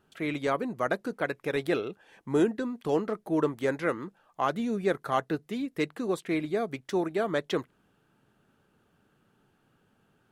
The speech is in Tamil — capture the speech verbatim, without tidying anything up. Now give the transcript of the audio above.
ஆஸ்திரேலியாவின் வடக்கு கடற்கரையில் மீண்டும் தோன்றக்கூடும் என்றும் அதியுயர் காட்டுத்தீ தெற்கு ஆஸ்திரேலியா, விக்டோரியா மற்றும்